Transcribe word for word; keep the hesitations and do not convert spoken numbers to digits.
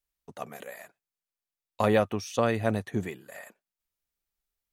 mereen. Ajatus sai hänet hyvilleen.